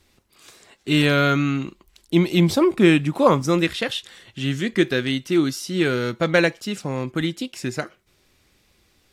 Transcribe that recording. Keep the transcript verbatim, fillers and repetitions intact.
Et euh, il, il me semble que du coup, en faisant des recherches, j'ai vu que tu avais été aussi euh, pas mal actif en politique, c'est ça ?